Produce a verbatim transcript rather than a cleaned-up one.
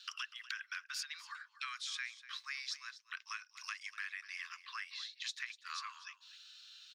let you bet Memphis anymore? No, it's saying please let let let you bet Indiana, please. Just take something.